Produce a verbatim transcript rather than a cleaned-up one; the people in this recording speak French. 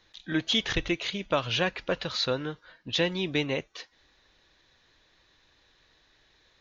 Le titre est écrit par Jack Patterson, Janny Bennett,